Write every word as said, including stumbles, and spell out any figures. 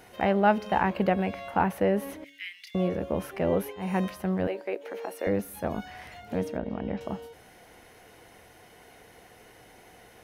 I loved the academic classes and musical skills. I had some really great professors, so it was really wonderful.